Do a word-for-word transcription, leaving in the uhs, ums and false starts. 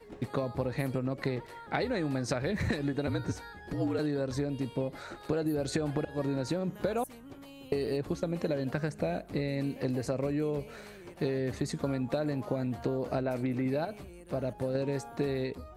Y como, por ejemplo, ¿no? Que ahí no hay un mensaje, literalmente es pura diversión, tipo, pura diversión, pura coordinación, pero eh, justamente la ventaja está en el desarrollo eh, físico-mental en cuanto a la habilidad para poder este